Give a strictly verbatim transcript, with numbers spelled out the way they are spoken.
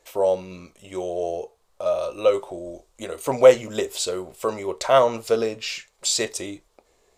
from your uh, local, you know, from where you live. So from your town, village, city,